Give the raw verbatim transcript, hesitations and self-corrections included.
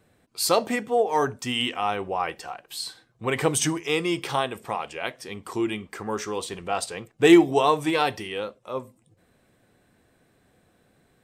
Some people are D I Y types. When it comes to any kind of project, including commercial real estate investing, they love the idea of